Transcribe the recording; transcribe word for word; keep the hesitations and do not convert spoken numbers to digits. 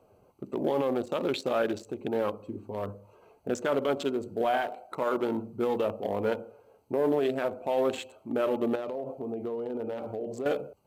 but the one on this other side is sticking out too far. And it's got a bunch of this black carbon buildup on it. Normally you have polished metal to metal when they go in and that holds it.